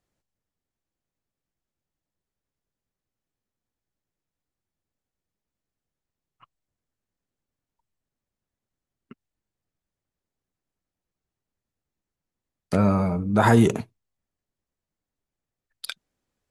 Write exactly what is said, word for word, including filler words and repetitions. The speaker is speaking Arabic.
آه، ده حقيقي.